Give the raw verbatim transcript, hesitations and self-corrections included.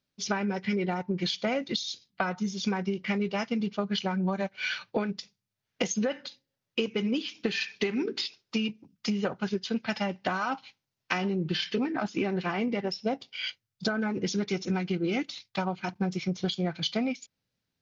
zweimal Kandidaten gestellt. Ich war dieses Mal die Kandidatin, die vorgeschlagen wurde. Und es wird eben nicht bestimmt, die, diese Oppositionspartei darf einen bestimmen aus ihren Reihen, der das wird, sondern es wird jetzt immer gewählt. Darauf hat man sich inzwischen ja verständigt.